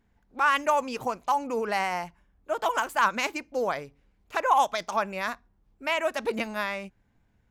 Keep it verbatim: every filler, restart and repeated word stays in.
บ้านโดมีคนต้องดูแลโดต้องรักษาแม่ที่ป่วยถ้าโดออกไปตอนเนี้ยแม่โดจะเป็นยังไง